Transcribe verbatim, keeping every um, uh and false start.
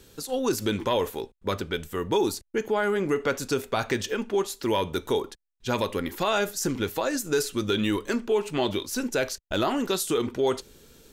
has always been powerful, but a bit verbose, requiring repetitive package imports throughout the code. Java twenty-five simplifies this with the new import module syntax, allowing us to import